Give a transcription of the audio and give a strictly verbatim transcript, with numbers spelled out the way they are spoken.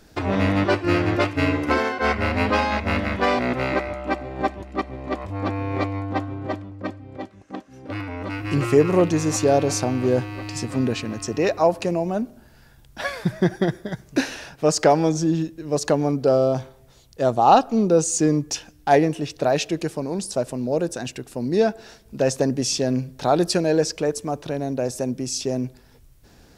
Im Februar dieses Jahres haben wir diese wunderschöne C D aufgenommen. Was kann man sich, was kann man da erwarten? Das sind eigentlich drei Stücke von uns, zwei von Moritz, ein Stück von mir. Da ist ein bisschen traditionelles Klezmer drinnen, da ist ein bisschen